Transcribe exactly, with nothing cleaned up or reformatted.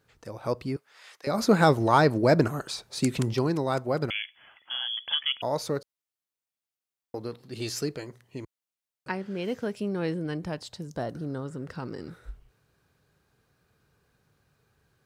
They'll help you. They also have live webinars, so you can join the live webinar. All sorts. Of... He's sleeping. He... I made a clicking noise and then touched his bed. He knows I'm coming.